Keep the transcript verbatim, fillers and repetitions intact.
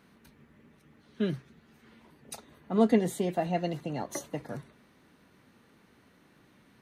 Hmm. I'm looking to see if I have anything else thicker.